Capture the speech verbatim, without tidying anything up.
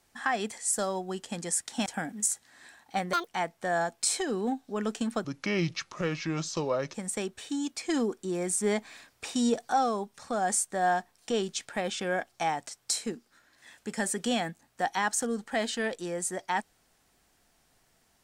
height, so we can just count terms. And then at the two, we're looking for the gauge pressure, so I can say P two is P O plus the gauge pressure at two. Because again, the absolute pressure is at